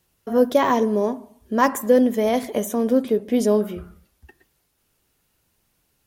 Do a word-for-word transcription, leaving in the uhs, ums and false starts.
L'avocat allemand Max Donnevert est sans doute le plus en vue.